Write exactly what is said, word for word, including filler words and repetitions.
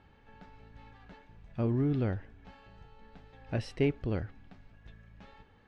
a ruler, a stapler,